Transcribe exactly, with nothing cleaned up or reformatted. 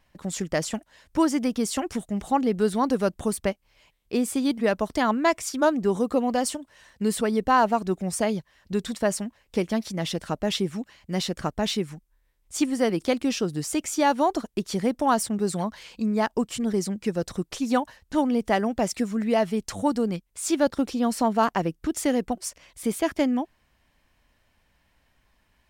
consultation, posez des questions pour comprendre les besoins de votre prospect et essayez de lui apporter un maximum de recommandations. Ne soyez pas avare de conseils. De toute façon, quelqu'un qui n'achètera pas chez vous, n'achètera pas chez vous. Si vous avez quelque chose de sexy à vendre et qui répond à son besoin, il n'y a aucune raison que votre client tourne les talons parce que vous lui avez trop donné. Si votre client s'en va avec toutes ses réponses, c'est certainement